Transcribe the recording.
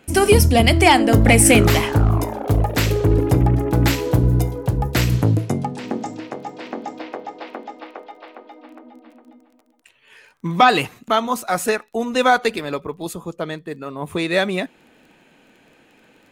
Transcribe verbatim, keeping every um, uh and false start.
Estudios Planeteando presenta. Vale, vamos a hacer un debate que me lo propuso justamente, no, no fue idea mía.